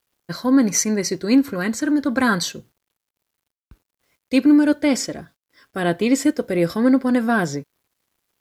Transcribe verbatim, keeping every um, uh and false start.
Ενδεχόμενη σύνδεση του influencer με το brand σου. Tip νούμερο τέσσερα. Παρατήρησε το περιεχόμενο που ανεβάζει.